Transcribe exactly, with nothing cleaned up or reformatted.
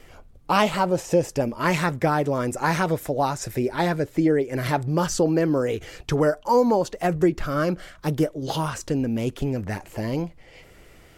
I have a system, I have guidelines, I have a philosophy, I have a theory, and I have muscle memory to where almost every time I get lost in the making of that thing.